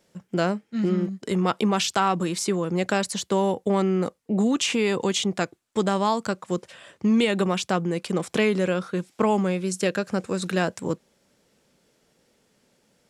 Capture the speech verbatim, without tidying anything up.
да, mm-hmm. и, и масштабы, и всего. И мне кажется, что он Гуччи очень так подавал, как вот мега-масштабное кино в трейлерах и в промо, и везде. Как, на твой взгляд, вот